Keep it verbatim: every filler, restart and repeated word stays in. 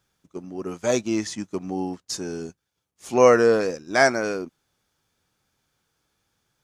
You could move to Vegas. You could move to Florida, Atlanta,